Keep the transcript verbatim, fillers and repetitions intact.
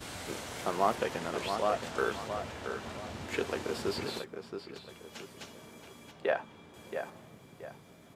Unlock like another slot for for shit like this. This is like this. This is like this. Yeah. Yeah.